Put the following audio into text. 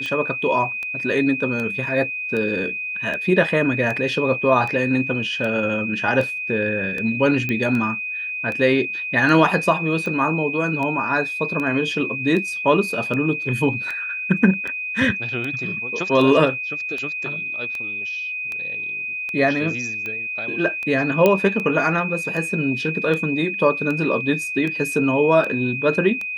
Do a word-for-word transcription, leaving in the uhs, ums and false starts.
الشبكه بتقع، هتلاقي ان انت م- في حاجات آه، في رخامه كده، هتلاقي الشبكه بتقع، هتلاقي ان انت مش آه، مش عارف ت- الموبايل مش بيجمع. هتلاقي يعني انا واحد صاحبي وصل معاه الموضوع ان هو قعد فتره ما يعملش الابديتس خالص، قفلوا له التليفون. قالوا لي تليفون. شفت بقى، شفت والله. شفت شفت الايفون مش يعني مش يعني لذيذ ازاي التعامل. لا يعني هو الفكره كلها، انا بس بحس ان شركه ايفون دي بتقعد تنزل الابديتس دي، بحس ان هو الباتري